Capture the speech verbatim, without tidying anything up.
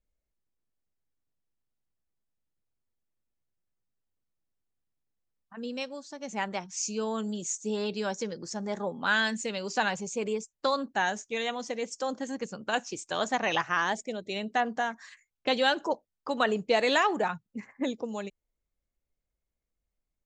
A mí me gusta que sean de acción, misterio, a veces me gustan de romance, me gustan a veces series tontas, yo le llamo series tontas, esas que son todas chistosas, relajadas, que no tienen tanta, que ayudan co- como a limpiar el aura, el como